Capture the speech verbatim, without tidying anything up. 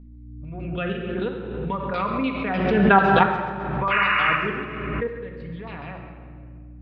मुंबई एक मकामी फैशन दा बड़ा आधुनिक